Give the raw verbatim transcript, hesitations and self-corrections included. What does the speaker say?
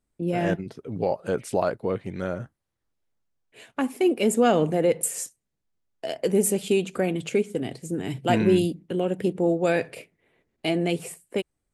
yeah, and what it's like working there. I think as well that it's uh, there's a huge grain of truth in it, isn't there? Like mm. we, a lot of people work and they think